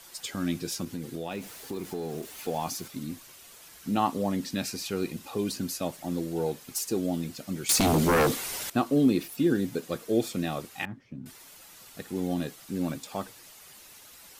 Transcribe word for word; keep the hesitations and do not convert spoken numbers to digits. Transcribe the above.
turning to something like political philosophy, not wanting to necessarily impose himself on the world, but still wanting to understand the world, not only of theory, but like also now of action. Like we want to, we want to talk